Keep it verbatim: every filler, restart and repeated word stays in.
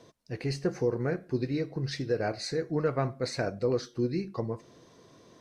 Aquesta forma podria considerar-se un avantpassat de l'estudi com a fotografia.